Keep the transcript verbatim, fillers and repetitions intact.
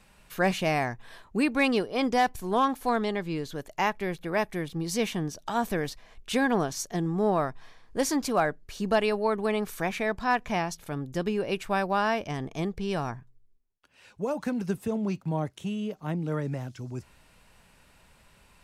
Fresh Air. We bring you in-depth, long-form interviews with actors, directors, musicians, authors, journalists, and more. Listen to our Peabody Award-winning Fresh Air podcast from W H Y Y and N P R. Welcome to the Film Week Marquee. I'm Larry Mantle with